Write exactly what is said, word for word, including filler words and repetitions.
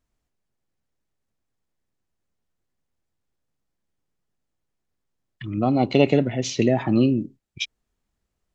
اللي انا كده كده بحس ليها حنين.